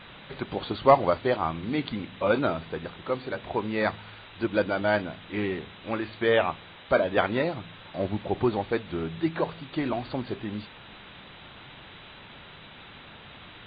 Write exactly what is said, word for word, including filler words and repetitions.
Pour ce soir, on va faire un making on, c'est-à-dire que comme c'est la première de Blablaman et on l'espère pas la dernière, on vous propose en fait de décortiquer l'ensemble de cette émission